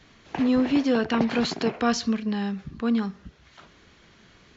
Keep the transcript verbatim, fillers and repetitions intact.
не увидела там просто пасмурная понял